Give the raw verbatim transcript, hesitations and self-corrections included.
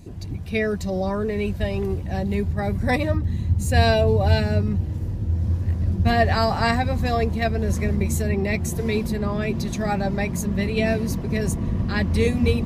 care to learn anything, a new program. So, um, but I'll, I have a feeling Kevin is going to be sitting next to me tonight to try to make some videos, because I do need